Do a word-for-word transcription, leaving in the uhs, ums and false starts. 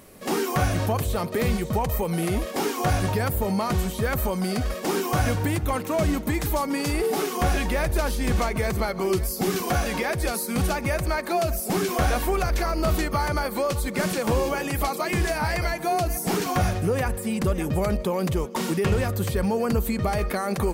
You pop champagne, you pop for me. You get for mouth to share for me. You pick control, you pick for me. You get your ship, I get my boots. You get your suit, I get my coats. The full account no fit buy my votes. You get a whole elephant, why you dey hide my goats? Loyalty don't they want on joke. We dey loyal to Shemo when no fit buy canco.